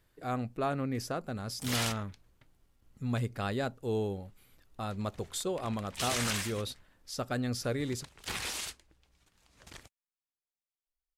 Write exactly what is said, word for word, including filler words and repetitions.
Ang plano ni Satanas na mahikayat o uh, matukso ang mga tao ng Diyos sa kanyang sarili